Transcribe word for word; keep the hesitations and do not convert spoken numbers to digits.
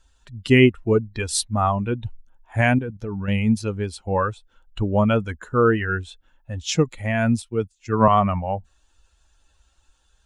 Gatewood dismounted, handed the reins of his horse to one of the couriers, and shook hands with Geronimo.